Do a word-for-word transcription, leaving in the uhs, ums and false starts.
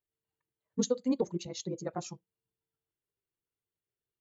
Ну что-то ты не то включаешь, что я тебя прошу.